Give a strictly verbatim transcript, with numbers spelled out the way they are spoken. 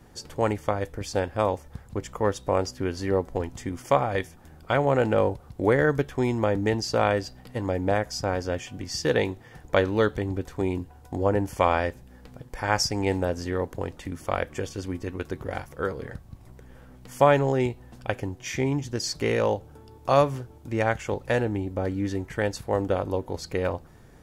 is twenty-five percent health, which corresponds to a zero point two five, I want to know where between my min size and my max size I should be sitting by lerping between one and five, by passing in that zero point two five, just as we did with the graph earlier. Finally, I can change the scale of the actual enemy by using transform.localScale.